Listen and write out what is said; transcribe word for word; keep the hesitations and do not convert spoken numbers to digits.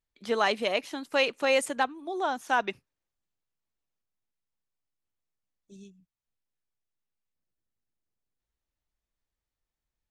de live action foi, foi esse da Mulan, sabe? E